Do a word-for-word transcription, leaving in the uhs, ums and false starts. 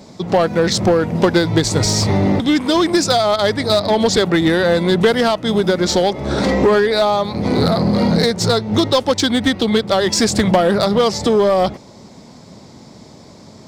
Partners for, for the business. We're doing this uh, I think uh, almost every year, and we're very happy with the result. Where um, uh, it's a good opportunity to meet our existing buyers as well as to uh,